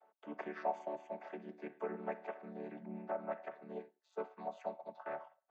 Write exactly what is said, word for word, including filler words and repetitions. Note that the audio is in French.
Toutes les chansons sont créditées Paul McCartney et Linda McCartney, sauf mention contraire.